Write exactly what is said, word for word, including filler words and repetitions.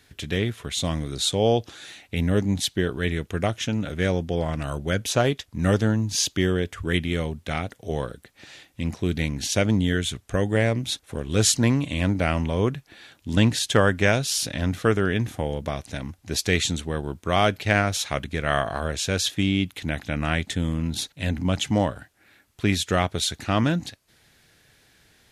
today for Song of the Soul, a Northern Spirit Radio production available on our website, northern spirit radio dot org, including seven years of programs for listening and download, links to our guests, and further info about them, the stations where we're broadcast, how to get our R S S feed, connect on iTunes, and much more. Please drop us a comment.